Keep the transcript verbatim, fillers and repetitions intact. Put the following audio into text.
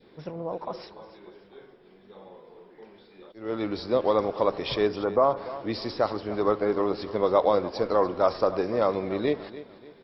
უზრუნველყოს. პირველი ივლისიდან ყველა მოქალაქე შეიძლება, ვისი სახლის მიმდებარე ტერიტორიაზე იქნება გაყვანილი ცენტრალური გასადენი, ანუ მილი